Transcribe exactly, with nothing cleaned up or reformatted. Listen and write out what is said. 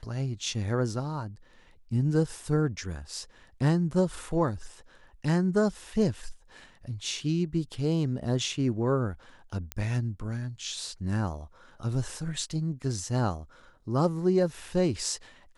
displayed Scheherazade in the third dress, and the fourth, and the fifth, and she became, as she were, a band-branch snell of a thirsting gazelle, lovely of face